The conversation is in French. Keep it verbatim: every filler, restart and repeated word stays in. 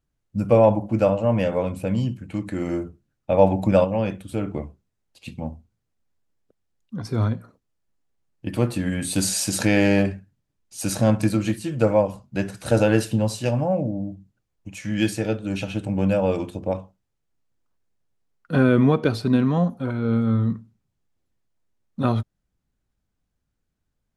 Ne pas avoir beaucoup d'argent, mais avoir une famille, plutôt que avoir beaucoup d'argent et être tout seul, quoi. Typiquement. C'est vrai. Et toi, tu, ce, ce serait, ce serait un de tes objectifs d'avoir, d'être très à l'aise financièrement ou, ou tu essaierais de chercher ton bonheur euh, autre part? Euh, moi, personnellement, euh, alors,